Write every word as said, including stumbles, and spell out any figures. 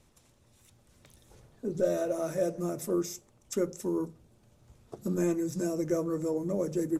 that I had my first trip for the man who's now the governor of Illinois, J B